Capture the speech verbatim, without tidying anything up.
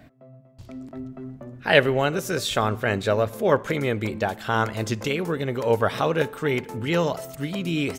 Hi everyone, this is Sean Frangella for Premium Beat dot com, and today we're going to go over how to create real three D